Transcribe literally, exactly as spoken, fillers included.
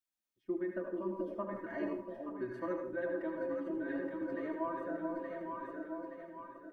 شوف انت بتقعد تتفرج عادي، بتتفرج ازاي بكام، بتتفرج ازاي بكام، تلاقيها مرة سنة، تلاقيها مرة سنة.